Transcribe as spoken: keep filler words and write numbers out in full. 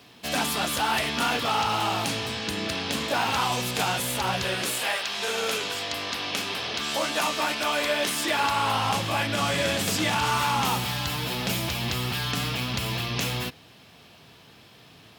Das, was einmal war, darauf, dass alles endet. Und auf ein neues Jahr, auf ein neues Jahr.